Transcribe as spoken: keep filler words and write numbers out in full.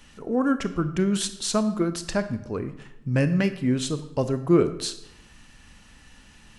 In order to produce some goods technically, men make use of other goods.